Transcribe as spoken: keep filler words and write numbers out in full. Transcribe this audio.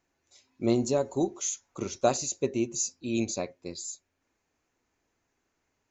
Menja cucs, crustacis petits i insectes.